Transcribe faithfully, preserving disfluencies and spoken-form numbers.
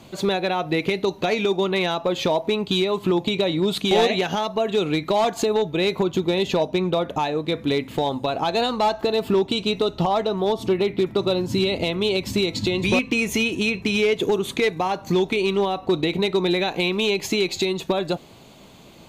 इसमें अगर आप देखें तो कई लोगों ने यहाँ पर शॉपिंग की है और फ्लोकी का यूज किया और यहाँ पर जो रिकॉर्ड्स है वो ब्रेक हो चुके हैं शॉपिंग डॉट आई ओ के प्लेटफॉर्म पर। अगर हम बात करें फ्लोकी की तो third most traded crypto currency है एम ई एक्स सी exchange, B T C, E T H और उसके बाद फ्लोकी इनो आपको देखने को मिलेगा एम ई एक्स सी एक्सचेंज पर।